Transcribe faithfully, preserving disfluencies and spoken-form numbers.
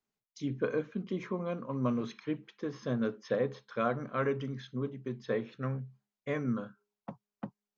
Die Veröffentlichungen und Manuskripte seiner Zeit tragen allerdings nur die Bezeichnung „M.